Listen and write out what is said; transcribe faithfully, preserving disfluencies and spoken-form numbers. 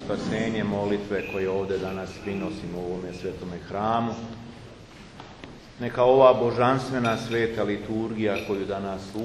Spasenje molitve koje ovdje danas prinosimo u ovome svetome hramu. Neka ova božanstvena sveta liturgija koju danas